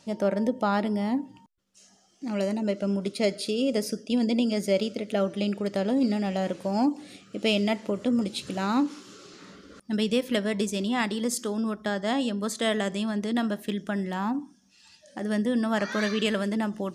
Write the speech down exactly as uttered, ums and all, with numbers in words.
நீங்கள் தொடர்ந்து பாருங்கள். அவ்வளோதான், நம்ம இப்போ முடிச்சாச்சு. இதை சுற்றி வந்து நீங்கள் ஜரி த்ரெட்டில் அவுட்லைன் கொடுத்தாலும் இன்னும் நல்லாயிருக்கும். இப்போ எண்ணாட் போட்டு முடிச்சிக்கலாம். நம்ம இதே ஃப்ளவர் டிசைனையும் அடியில் ஸ்டோன் ஒட்டாத எம்போஸ்டர் எல்லாத்தையும் வந்து நம்ம ஃபில் பண்ணலாம். அது வந்து இன்னும் வரப்போகிற வீடியோவில் வந்து நான் போட்டு